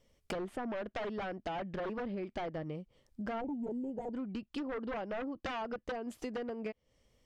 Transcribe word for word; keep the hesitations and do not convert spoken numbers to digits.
ಕೆಲಸ ಮಾಡ್ತಾ ಇಲ್ಲ ಅಂತ ಡ್ರೈವರ್ ಹೇಳ್ತಾ ಇದ್ದಾನೆ. ಗಾಡಿ ಎಲ್ಲಿಗಾದ್ರೂ ಡಿಕ್ಕಿ ಹೊಡೆದು ಅನಾಹುತ ಆಗುತ್ತೆ ಅನಿಸ್ತಿದೆ ನನಗೆ.